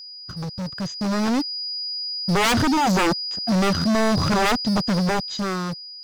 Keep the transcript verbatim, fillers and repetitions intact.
החלטות כסטריות. ביחד עם זאת, אנחנו חיות בתרבות ש...